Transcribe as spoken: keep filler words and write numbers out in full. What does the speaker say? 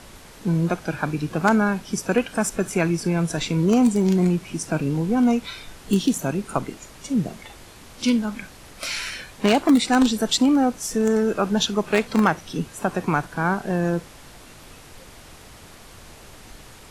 doktor habilitowana, historyczka specjalizująca się między innymi w historii mówionej i historii kobiet. Dzień dobry. Dzień dobry. No ja pomyślałam, że zaczniemy od, od naszego projektu Matki, Statek Matka.